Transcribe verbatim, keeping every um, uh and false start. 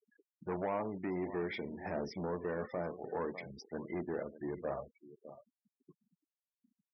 The Wang Bi version has more verifiable origins than either of the above.